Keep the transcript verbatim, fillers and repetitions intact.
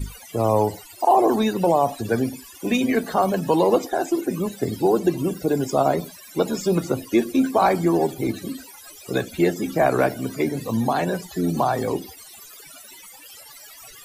So all are reasonable options. I mean, leave your comment below. Let's kind of see what the group thinks. What would the group put in its eye? Let's assume it's a fifty-five-year-old patient with a P S C cataract and the patient's a minus two myope.